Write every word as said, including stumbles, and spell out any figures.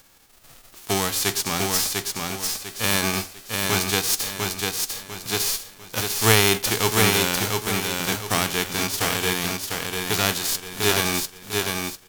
for six months, for six months, and, and was just was just was just afraid to open the, to open the, the project and start editing, because I just didn't didn't.